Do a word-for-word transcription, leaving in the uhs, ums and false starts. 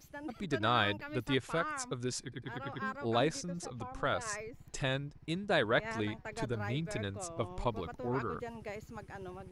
Not be denied that the effects of this license of the press tend indirectly to the maintenance of public order.